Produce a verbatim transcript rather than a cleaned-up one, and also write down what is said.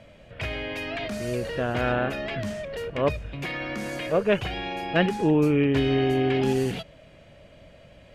Kita Ops. Oke, lanjut. Wih.